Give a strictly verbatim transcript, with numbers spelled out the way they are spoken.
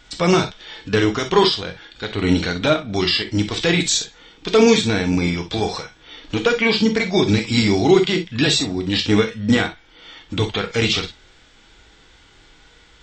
экспонат, далекое прошлое, которое никогда больше не повторится. Потому и знаем мы ее плохо. Но так ли уж непригодны ее уроки для сегодняшнего дня? Доктор Ричард